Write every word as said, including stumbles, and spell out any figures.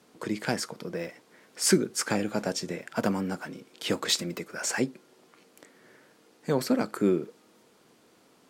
繰り返すことですぐ使える形で頭の中に記憶してみてください。おそらく